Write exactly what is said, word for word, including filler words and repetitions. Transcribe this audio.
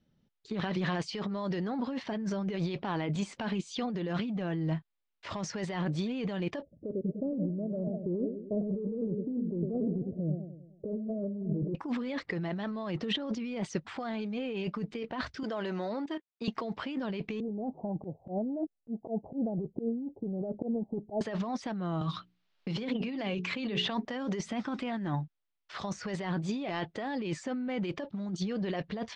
qui ravira sûrement de nombreux fans endeuillés par la disparition de leur idole. Françoise Hardy est dans les top découvrir que ma maman est aujourd'hui à ce point aimée et écoutée partout dans le monde, y compris dans les pays non francophones, y compris dans des pays qui ne la connaissaient pas avant sa mort. Virgule a écrit le chanteur de cinquante et un ans. Françoise Hardy a atteint les sommets des tops mondiaux de la plateforme.